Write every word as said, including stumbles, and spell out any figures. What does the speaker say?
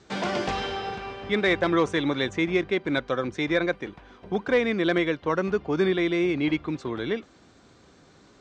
இன்றைய தமிழோசையில் முதலில் செய்தியறிக்கை, பின்னர் தொடரும் செய்தியரங்கத்தில் உக்ரைனின் நிலைமைகள் தொடர்ந்து கொதிநிலையிலேயே நீடிக்கும் சூழலில்